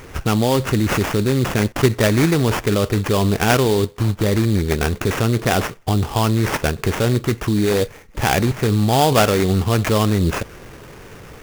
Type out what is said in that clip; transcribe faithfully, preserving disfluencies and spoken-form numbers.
راهنما کلیشه شده میشن که دلیل مشکلات جامعه رو دیگری میبینن، کسانی که از آنها نیستن، کسانی که توی تعریف ما برای اونها جا نمیشن.